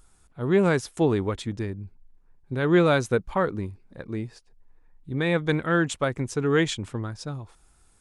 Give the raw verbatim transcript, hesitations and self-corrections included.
I realize fully what you did, and I realize that partly, at least, you may have been urged by consideration for myself.